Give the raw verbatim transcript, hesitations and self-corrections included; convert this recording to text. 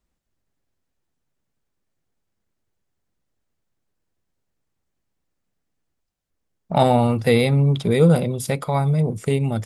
Ờ, thì em chủ yếu là em sẽ coi mấy bộ phim mà